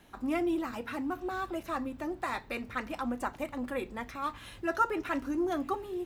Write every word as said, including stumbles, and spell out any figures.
เนี่ยมีหลายพันธุ์มากๆเลยค่ะมีตั้งแต่เป็นพันธุ์ที่เอามาจากประเทศอังกฤษนะคะแล้วก็เป็นพันธุ์พื้นเมืองก็มี